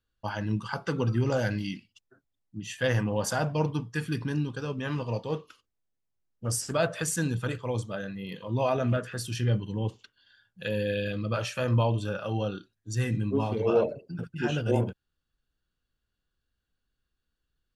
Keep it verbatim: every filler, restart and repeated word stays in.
يعني حتى جوارديولا يعني مش فاهم، هو ساعات برضه بتفلت منه كده وبيعمل غلطات، بس بقى تحس ان الفريق خلاص بقى، يعني الله اعلم بقى، تحسه شبع بطولات. آه ما بقاش فاهم بعضه زي الاول، زهق من بص بعضه بقى، هو في حاجه مش غريبه. هو